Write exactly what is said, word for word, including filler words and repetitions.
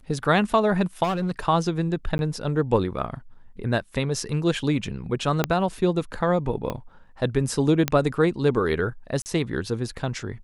His grandfather had fought in the cause of independence under Bolivar, in that famous English legion which on the battlefield of Carabobo had been saluted by the great liberator as saviors of his country.